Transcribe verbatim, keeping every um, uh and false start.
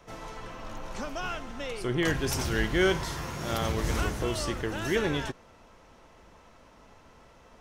So here, this is very good. Uh, we're gonna go Foe Seeker. Really need to